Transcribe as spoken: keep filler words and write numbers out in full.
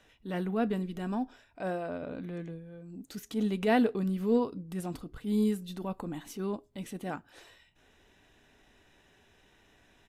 la loi, bien évidemment, euh, le, le, tout ce qui est légal au niveau des entreprises, du droit commercial, et cetera.